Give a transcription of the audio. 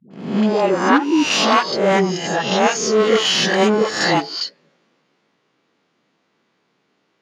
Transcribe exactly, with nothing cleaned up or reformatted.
In der gesamten Stadt werden die Verkehrswege streng getrennt.